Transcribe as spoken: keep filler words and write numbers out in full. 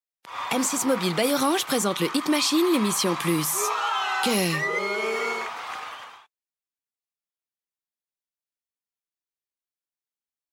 M six Mobile by Orange présente le Hit Machine, l'émission plus que...